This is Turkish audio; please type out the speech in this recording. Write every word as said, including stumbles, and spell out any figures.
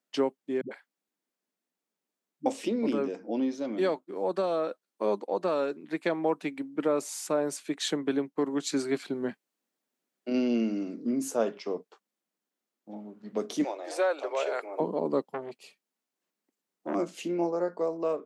Job diye. O film o miydi? Da, Onu izlemedim. Yok, o da o, o da Rick and Morty gibi biraz science fiction, bilim kurgu çizgi filmi. Hmm, Inside Job. Bir bakayım ona. Güzeldi ya. bayağı. O, o da komik. Ama film olarak valla